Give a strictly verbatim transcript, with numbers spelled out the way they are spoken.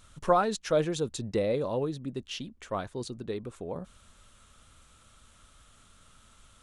Prized treasures of today always be the cheap trifles of the day before?